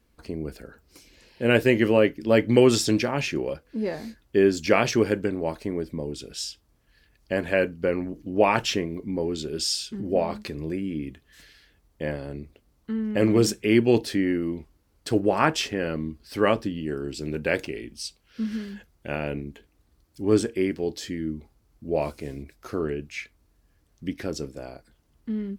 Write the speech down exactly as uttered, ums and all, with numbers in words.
walking with her. And I think of like like Moses and Joshua. Yeah. Is Joshua had been walking with Moses and had been watching Moses mm-hmm. walk and lead and mm. and was able to to watch him throughout the years and the decades mm-hmm. and was able to walk in courage because of that. Mm.